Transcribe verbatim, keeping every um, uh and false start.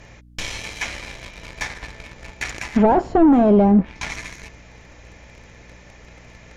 Ваша Неля.